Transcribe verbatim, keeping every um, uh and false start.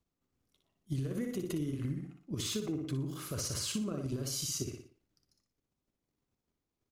Il avait été élu au second tour face à Soumaïla Cissé.